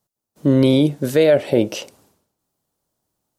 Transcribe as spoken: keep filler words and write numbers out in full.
Ní bhearfaigh.